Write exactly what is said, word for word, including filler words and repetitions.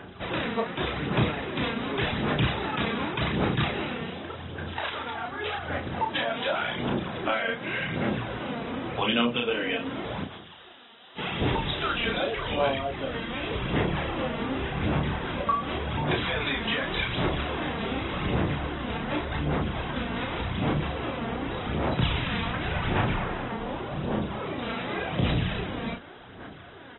Let me know if they're there again. Search and destroy. Defend the objectives.